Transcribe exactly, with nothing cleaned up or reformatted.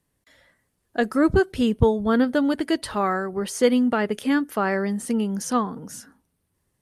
A group of people, one of them with a guitar, were sitting by the campfire and singing songs.